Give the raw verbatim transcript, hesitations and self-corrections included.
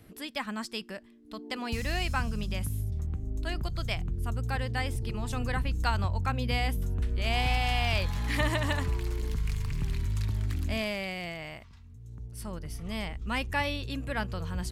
について話していくとってもゆるい番組です。ということで、サブカル大好きモーショングラフィッカーのおかみです。イエーイえー、そうですね、毎回インプラントの話